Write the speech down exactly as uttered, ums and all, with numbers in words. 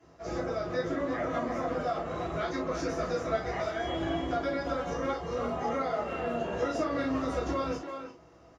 ಅಧ್ಯಕ್ಷರು ಮತ್ತು ನಮ್ಮ ಸಮಾಜ ರಾಜ್ಯ ಪರಿಷತ್ ಸದಸ್ಯರಾಗಿದ್ದಾರೆ. ತದನಂತರ ಗುರು ಗುರು ಗುರುಸ್ವಾಮಿ ಸಚಿವಾಲಯ